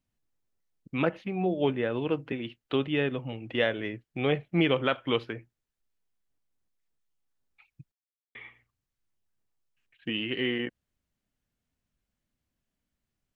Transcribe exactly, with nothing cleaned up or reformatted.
Máximo goleador de la historia de los mundiales. No es Miroslav Klose. Sí, eh,